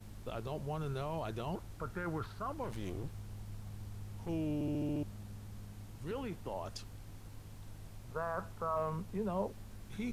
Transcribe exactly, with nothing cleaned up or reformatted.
I don't want to know. I don't. But there were some of you who really thought that, um, you know, he